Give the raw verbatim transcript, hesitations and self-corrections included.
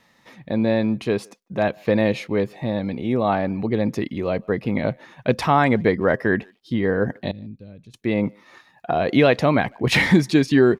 And then just that finish with him and Eli, and we'll get into Eli breaking a, a tying a big record here, and uh, just being uh, Eli Tomac, which is just your